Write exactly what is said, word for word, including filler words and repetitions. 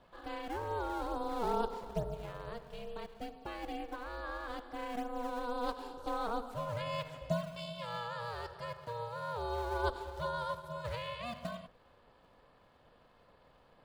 करो, दुनिया की मत परवाह करो, खौफ है दुनिया का तो खौफ है।